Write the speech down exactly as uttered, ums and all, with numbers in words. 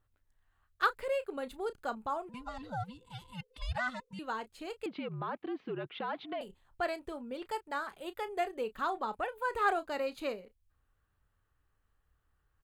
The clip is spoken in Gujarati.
આખરે એક મજબૂત કમ્પાઉન્ડ દિવાલ હોવી એ એટલી રાહતની વાત છે કે જે માત્ર સુરક્ષા જ નહીં પરંતુ મિલકતના એકંદર દેખાવમાં પણ વધારો કરે છે.